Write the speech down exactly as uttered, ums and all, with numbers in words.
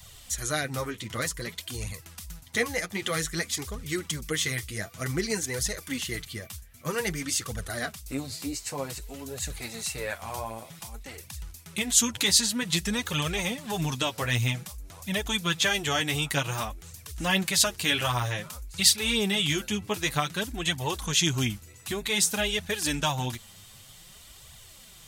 हजार novelty toys collect किए हैं। टिम ने अपनी टॉयज कलेक्शन को यूट्यूब पर शेयर किया और मिलियंस ने उसे अप्रिशिएट किया। उन्होंने बीबीसी को बताया, These toys, all the suitcases here are, are dead. In suitcases में जितने खिलौने हैं वो मुर्दा पड़े हैं। इन्हें कोई बच्चा एंजॉय नहीं कर रहा, ना इनके साथ खेल रहा है। इसलिए इन्हें यूट्यूब पर दिखाकर मुझे बहुत खुशी हुई, क्योंकि इस तरह ये फिर जिंदा हो गए।